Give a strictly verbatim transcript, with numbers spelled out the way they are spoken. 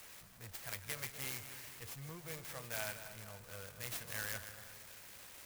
it's kind of gimmicky. It's moving from that, you know, uh, nascent area.